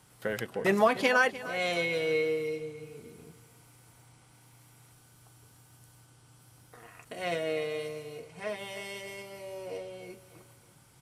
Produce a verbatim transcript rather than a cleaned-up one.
Perfect work. Then why can't I? Hey. Hey. Hey.